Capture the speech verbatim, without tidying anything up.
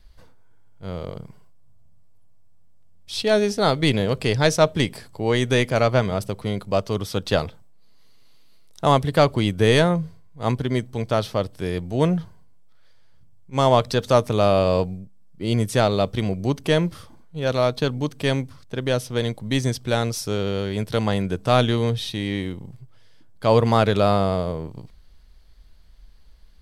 Uh, și a zis, na, bine, ok, hai să aplic cu o idee care aveam eu, asta cu incubatorul social. Am aplicat cu ideea, am primit punctaj foarte bun, m-am acceptat la, inițial la primul bootcamp, iar la acel bootcamp trebuia să venim cu business plan, să intrăm mai în detaliu și ca urmare la